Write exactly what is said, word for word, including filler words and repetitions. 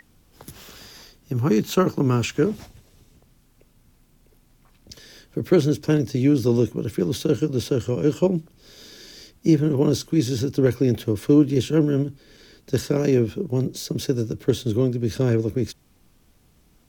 Im hayit tzarich l'mashka. If a person is planning to use the liquid, even if one squeezes it directly into a food, yesh amrim techayev. Some say that the person is going to be chayev, like we